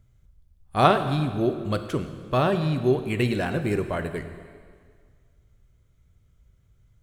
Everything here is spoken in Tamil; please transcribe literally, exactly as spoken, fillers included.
அ இ ஒ மற்றும் ப இ ஒ இடையிலான வேறுபாடுகள்.